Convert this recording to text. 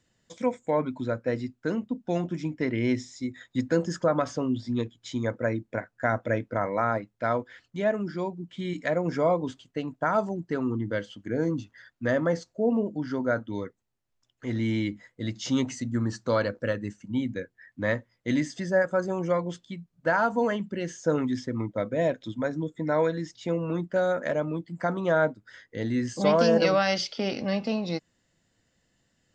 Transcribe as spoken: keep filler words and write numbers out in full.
claustrofóbicos até de tanto ponto de interesse, de tanta exclamaçãozinha que tinha pra ir pra cá, pra ir pra lá e tal. E era um jogo que eram jogos que tentavam ter um universo grande, né? Mas como o jogador ele, ele tinha que seguir uma história pré-definida, né? Eles fizeram, faziam jogos que davam a impressão de ser muito abertos, mas no final eles tinham muita, era muito encaminhado. Eles Não só entendi, eram eu acho que não entendi.